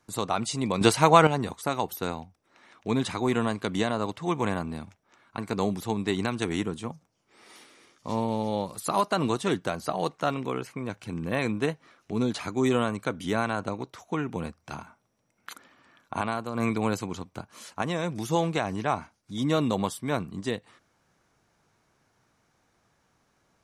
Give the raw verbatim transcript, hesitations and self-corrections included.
그래서 남친이 먼저 사과를 한 역사가 없어요. 오늘 자고 일어나니까 미안하다고 톡을 보내놨네요. 하니까 너무 무서운데 이 남자 왜 이러죠? 어, 싸웠다는 거죠. 일단 싸웠다는 걸 생략했네. 근데 오늘 자고 일어나니까 미안하다고 톡을 보냈다. 안 하던 행동을 해서 무섭다. 아니요. 무서운 게 아니라 이 년 넘었으면 이제